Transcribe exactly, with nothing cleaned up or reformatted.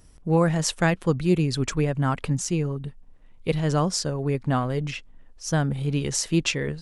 War has frightful beauties which we have not concealed. It has also, we acknowledge, some hideous features.